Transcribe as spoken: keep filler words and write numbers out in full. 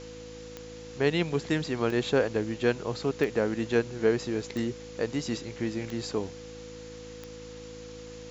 Many Muslims in Malaysia and the region also take their religion very seriously and this is increasingly so.